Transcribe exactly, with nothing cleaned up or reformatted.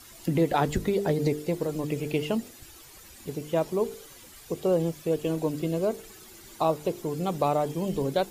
Date आ चुकी है। आइए देखते हैं पूरा नोटिफिकेशन। ये देखिए आप लोग, उत्तर हेमस्फीयर चयन गोमती नगर, आवश्यक सूचना बारह जून दो हज़ार